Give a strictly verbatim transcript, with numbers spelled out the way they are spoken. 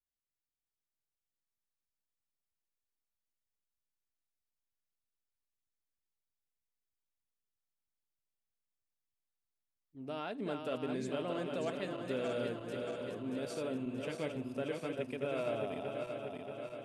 ده عادي، ما انت بالنسبة لهم انت واحد آه، مثلا شكلك مختلف، فانت كده